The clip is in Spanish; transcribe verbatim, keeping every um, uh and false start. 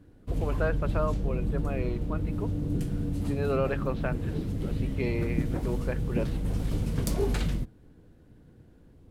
Como está desfasado por el tema de cuántico, tiene dolores constantes, así que lo que busca es curarse.